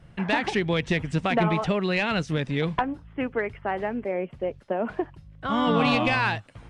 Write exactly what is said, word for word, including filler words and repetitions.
Backstreet Boy tickets, if I no, can be totally honest with you. I'm super excited. I'm very sick, though. Oh, what do you got?